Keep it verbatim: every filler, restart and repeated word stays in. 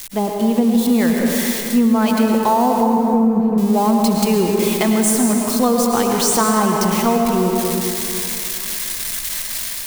that even here, you might do all the things you want to do, and with someone close by your side to help you.